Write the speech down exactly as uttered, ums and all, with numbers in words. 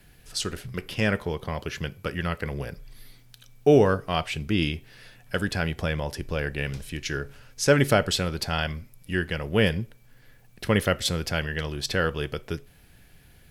sort of mechanical accomplishment, but you're not going to win. Or option B, every time you play a multiplayer game in the future, seventy-five percent of the time you're going to win, twenty-five percent of the time you're going to lose terribly, but the